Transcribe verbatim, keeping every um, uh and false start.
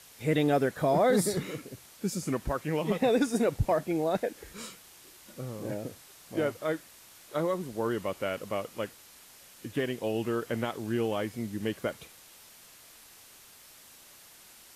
hitting other cars. This isn't a parking lot. Yeah, this isn't a parking lot. Oh. Yeah, yeah. I, I always worry about that, about like getting older and not realizing you make that